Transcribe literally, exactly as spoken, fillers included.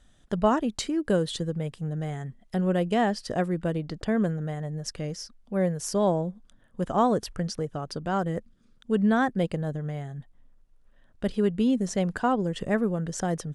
The body, too, goes to the making the man, and would, I guess, to everybody determine the man in this case, wherein the soul, with all its princely thoughts about it, would not make another man. But he would be the same cobbler to everyone besides himself.